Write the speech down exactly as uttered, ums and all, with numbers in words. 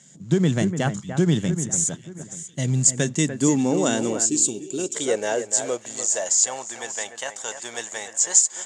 deux mille vingt-quatre deux mille vingt-six. La municipalité d'Aumont a annoncé son plan triennal d'immobilisation deux mille vingt-quatre deux mille vingt-six